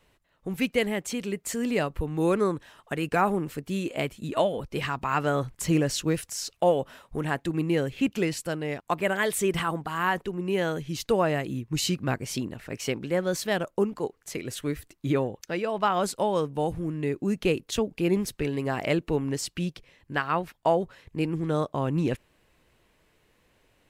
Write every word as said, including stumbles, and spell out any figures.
Hun fik den her titel lidt tidligere på måneden, og det gør hun, fordi at i år, det har bare været Taylor Swifts år. Hun har domineret hitlisterne, og generelt set har hun bare domineret historier i musikmagasiner, for eksempel. Det har været svært at undgå Taylor Swift i år. Og i år var også året, hvor hun udgav to genindspilninger af albumene Speak Now og nitten niogfirs.